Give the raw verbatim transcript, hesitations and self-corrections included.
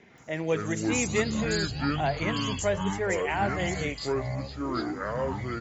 and was received into uh, into Presbytery as a, a